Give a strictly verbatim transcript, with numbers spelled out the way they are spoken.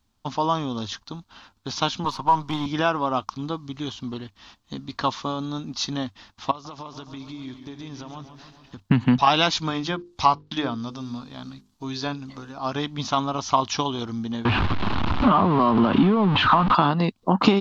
falan yola çıktım. Ve saçma sapan bilgiler var aklımda. Biliyorsun böyle e, bir kafanın içine fazla fazla bilgi yüklediğin zaman e, Hı hı. paylaşmayınca patlıyor, anladın mı? Yani o yüzden böyle arayıp insanlara salça oluyorum bir nevi. Allah Allah, iyi olmuş kanka, hani okey.